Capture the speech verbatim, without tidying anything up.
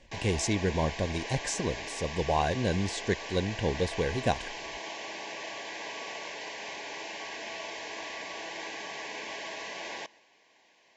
Casey remarked on the excellence of the wine, and Strickland told us where he got it.